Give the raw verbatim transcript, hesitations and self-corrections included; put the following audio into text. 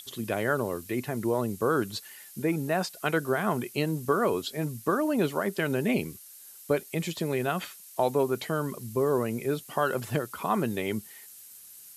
mostly diurnal or daytime dwelling birds, they nest underground in burrows, and burrowing is right there in the name. But interestingly enough, although the term burrowing is part of their common name,